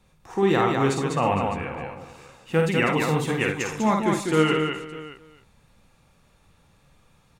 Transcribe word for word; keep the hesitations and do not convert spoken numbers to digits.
프로야구에서도 나왔는데요. 현직 야구 선수에게 초등학교 시절